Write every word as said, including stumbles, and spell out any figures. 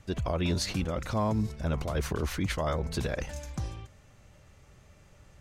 Visit audience key dot com and apply for a free trial today.